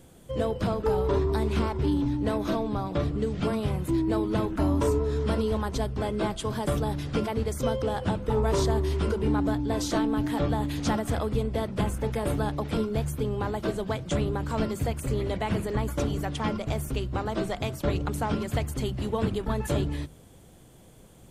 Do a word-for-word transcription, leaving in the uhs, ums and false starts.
No pogo, unhappy, no homo, new brands, no logos. Money on my juggler, natural hustler. Think I need a smuggler up in Russia. You could be my butler, shine my cutler. Shout out to Oyenda, that's the guzzler. Okay, next thing, my life is a wet dream. I call it a sex scene, the bag is a nice tease. I tried to escape, my life is an X-ray. I'm sorry, a sex tape, you only get one take.